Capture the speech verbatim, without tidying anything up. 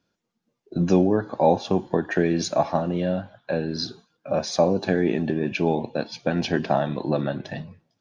The work also portrays Ahania as a solitary individual that spends her time lamenting.